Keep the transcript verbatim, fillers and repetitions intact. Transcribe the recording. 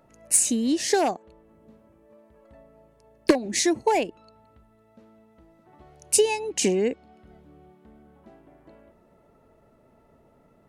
骑射，董事会，兼职。